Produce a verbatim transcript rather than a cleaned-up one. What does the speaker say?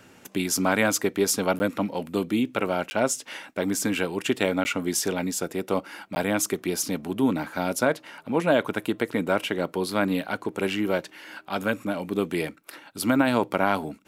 z mariánskej piesne v adventnom období, prvá časť, tak myslím, že určite aj v našom vysielaní sa tieto mariánske piesne budú nachádzať a možno aj ako taký pekný darček a pozvanie, ako prežívať adventné obdobie. Sme na jeho práhu.